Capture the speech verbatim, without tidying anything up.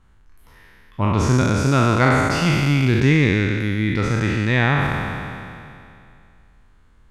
Und das sind, das sind dann ganz tiefliegende Dinge, wie das hätte ich nervt.